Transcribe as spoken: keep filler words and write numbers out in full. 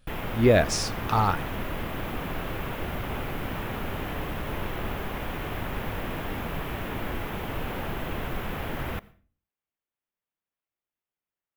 Yes, I.